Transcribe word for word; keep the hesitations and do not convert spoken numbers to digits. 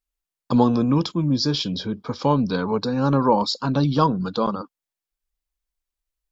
Among the notable musicians who had performed there were Diana Ross and a young Madonna.